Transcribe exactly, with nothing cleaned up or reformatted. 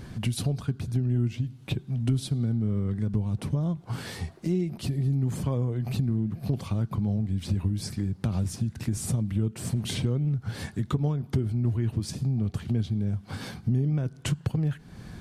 du centre épidémiologique de ce même euh, laboratoire et qui nous, fera, qui nous montrera comment les virus, les parasites, les symbiotes fonctionnent et comment ils peuvent nourrir aussi notre imaginaire. Mais ma toute première